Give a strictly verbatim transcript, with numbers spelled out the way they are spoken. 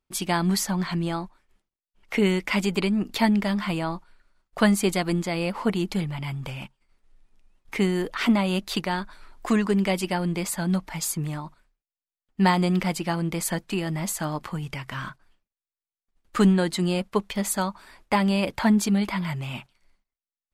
지가 무성하며 그 가지들은 견강하여 권세 잡은 자의 홀이 될 만한데 그 하나의 키가 굵은 가지 가운데서 높았으며 많은 가지 가운데서 뛰어나서 보이다가 분노 중에 뽑혀서 땅에 던짐을 당하매